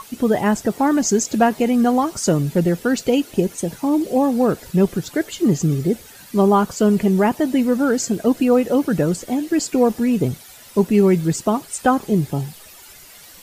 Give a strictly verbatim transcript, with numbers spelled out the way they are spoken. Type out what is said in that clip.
People to ask a pharmacist about getting naloxone for their first aid kits at home or work. No prescription is needed. Naloxone can rapidly reverse an opioid overdose and restore breathing. opioid response dot info